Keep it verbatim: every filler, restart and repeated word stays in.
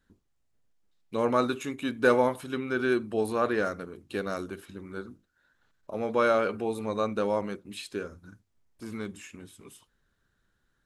Normalde çünkü devam filmleri bozar yani genelde filmlerin. Ama bayağı bozmadan devam etmişti yani. Siz ne düşünüyorsunuz?